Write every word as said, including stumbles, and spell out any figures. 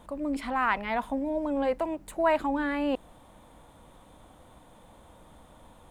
ก็มึงฉลาดไงแล้วเขาโง่มึงเลยต้องช่วยเขาไง